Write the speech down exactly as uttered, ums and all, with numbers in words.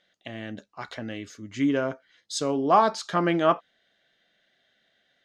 and Akane Fujita. So lots coming up.